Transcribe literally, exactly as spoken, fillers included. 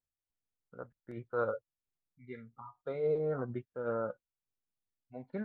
lebih ke game H P, lebih ke mungkin